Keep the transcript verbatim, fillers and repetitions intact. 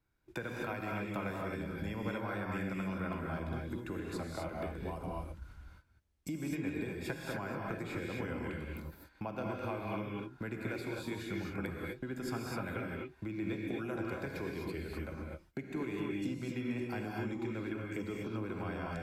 ഇത്തരം കാര്യങ്ങൾ തടയുന്നതിന് നിയമപരമായ നിയന്ത്രണങ്ങൾ വേണമെന്നായിരുന്നു വിക്ടോറിയൻ സർക്കാരിന്റെ വാദം. ഈ ബില്ലിനെതിരെ ശക്തമായ പ്രതിഷേധം ഉയർന്നിരുന്നു. മതവിഭാഗങ്ങളും മെഡിക്കൽ അസോസിയേഷനും ഉൾപ്പെടെ വിവിധ സംഘടനകൾ ബില്ലിലെ ഉള്ളടക്കത്തെ ചോദ്യം ചെയ്തിട്ടുണ്ട്. വിക്ടോറിയയിൽ ഈ ബില്ലിനെ അനുകൂലിക്കുന്നവരും എതിർക്കുന്നവരുമായ